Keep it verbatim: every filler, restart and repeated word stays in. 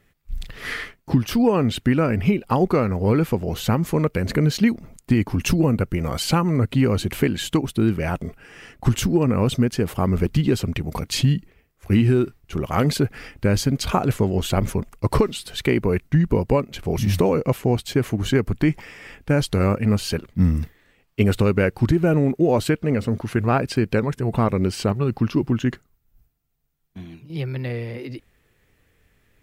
Kulturen spiller en helt afgørende rolle for vores samfund og danskernes liv. Det er kulturen, der binder os sammen og giver os et fælles ståsted i verden. Kulturen er også med til at fremme værdier som demokrati, frihed, tolerance, der er centrale for vores samfund. Og kunst skaber et dybere bånd til vores mm. historie og får os til at fokusere på det, der er større end os selv. Mm. Inger Støjberg, kunne det være nogle ord og sætninger, som kunne finde vej til Danmarksdemokraternes samlede kulturpolitik? Mm. Jamen, øh,